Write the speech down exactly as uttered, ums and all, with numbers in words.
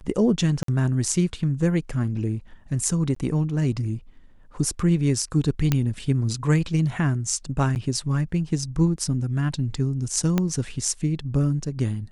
The old gentleman received him very kindly, and so did the old lady, whose previous good opinion of him was greatly enhanced by his wiping his boots on the mat until the soles of his feet burnt again.